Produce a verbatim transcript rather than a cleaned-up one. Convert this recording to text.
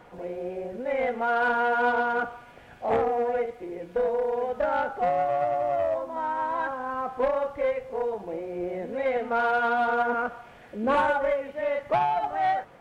Ми нема, ой, піду до кома, поки куми нема. Належи коми,